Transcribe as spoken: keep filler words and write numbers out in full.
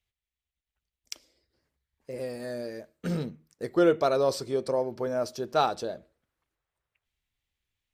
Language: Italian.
E, e quello è il paradosso che io trovo poi nella società, cioè